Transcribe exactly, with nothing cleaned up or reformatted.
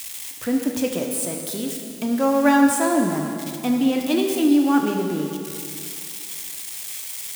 Print the tickets, said Keith, and go around selling them, and be in anything you want me to be.